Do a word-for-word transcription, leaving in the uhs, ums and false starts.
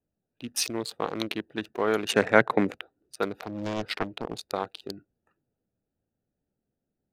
Licinus war angeblich bäuerlicher Herkunft, seine Familie stammte aus Dakien.